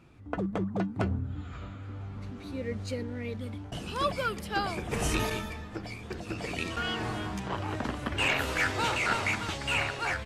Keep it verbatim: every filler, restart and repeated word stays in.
Computer generated. Pogo Toad!